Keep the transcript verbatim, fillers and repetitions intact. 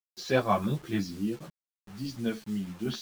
Serra Montplaisir, dix-neuf mille deux